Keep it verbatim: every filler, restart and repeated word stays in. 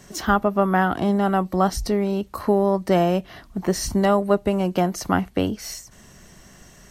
top of a mountain on a blustery, cool day with the snow whipping against my face.